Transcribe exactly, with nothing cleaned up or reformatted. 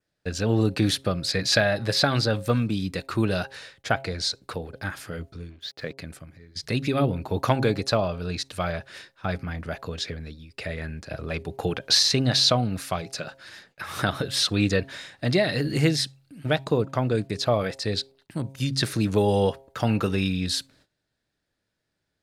There's all the goosebumps. It's uh, the sounds of Vumbi de Kula. Track is called Afro Blues, taken from his debut album called Congo Guitar, released via Hive Mind Records here in the U K, and a label called Singer Songfighter out of Sweden. And yeah, his record Congo Guitar, it is beautifully raw Congolese